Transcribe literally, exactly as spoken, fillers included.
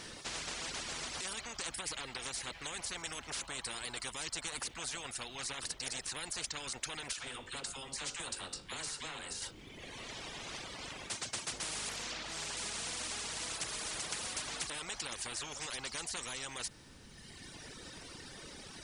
Irgendetwas anderes hat neunzehn Minuten später eine gewaltige Explosion verursacht, die die zwanzigtausend Tonnen schwere Plattform zerstört hat. Was war es? Ermittler versuchen eine ganze Reihe Mas